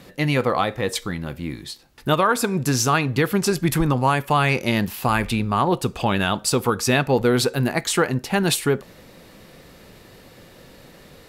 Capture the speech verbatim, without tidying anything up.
any other iPad screen I've used. Now, there are some design differences between the Wi-Fi and five G model to point out. So for example, there's an extra antenna strip